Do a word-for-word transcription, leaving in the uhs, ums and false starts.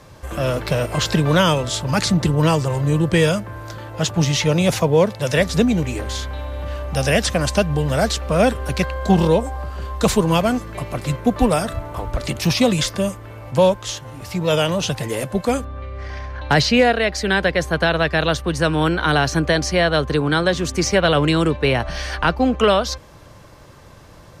eh, que els tribunals, el màxim tribunal de la Unió Europea, es posicioni a favor de drets de minories, de drets que han estat vulnerats per aquest corró que formaven el Partit Popular, el Partit Socialista, Vox i Ciudadanos a aquella època. Així ha reaccionat aquesta tarda Carles Puigdemont a la sentència del Tribunal de Justícia de la Unió Europea. Ha conclòs